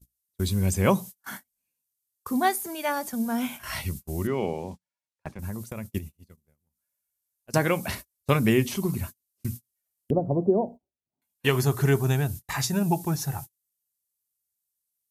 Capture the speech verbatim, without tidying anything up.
조심히 가세요. 고맙습니다, 정말. 아이, 뭐려. 같은 한국 사람끼리 이 정도야. 자, 그럼 저는 내일 출국이라. 이만 가볼게요. 여기서 그를 보내면 다시는 못 볼 사람.